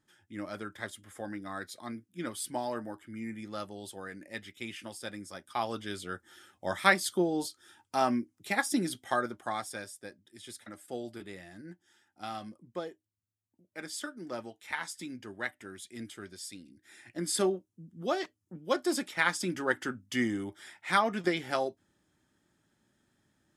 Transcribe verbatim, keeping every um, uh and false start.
you know, other types of performing arts on, you know, smaller, more community levels or in educational settings like colleges or or high schools. Um, casting is a part of the process that is just kind of folded in. Um, but at a certain level, casting directors enter the scene. And so what what does a casting director do? How do they help